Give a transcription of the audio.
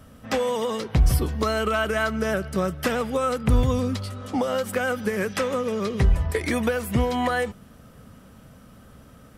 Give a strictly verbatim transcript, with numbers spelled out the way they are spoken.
Supărarea mea toată o duci, mă scap de tot, că iubesc numai